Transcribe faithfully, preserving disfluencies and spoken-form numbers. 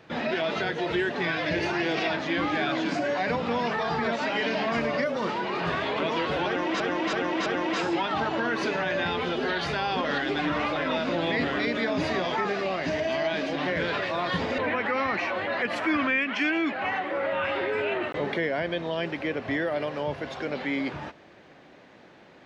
Yeah, Tackle Beer Can, the history of uh, geocaching. I don't know if I'll be able to get in line to get one. Well, they're, well, they're, they're, they're, they're, they're one per person right now for the first hour, and then there's like left over. Maybe, maybe I'll see. I'll get in line. All right, okay, good. Awesome. Oh my gosh, it's Fu Manchu. Okay, I'm in line to get a beer. I don't know if it's going to be